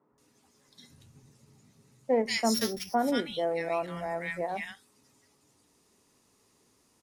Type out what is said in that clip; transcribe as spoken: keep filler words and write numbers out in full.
There's something funny going on around here.